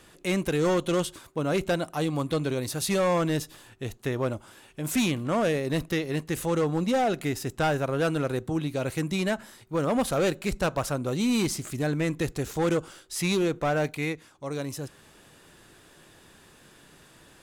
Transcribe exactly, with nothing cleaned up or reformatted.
entre otros. Bueno, ahí están, hay un montón de organizaciones, este, bueno, en fin, ¿no? En este, en este foro mundial que se está desarrollando en la República Argentina. Bueno, vamos a ver qué está pasando allí, si finalmente este foro sirve para que organizaciones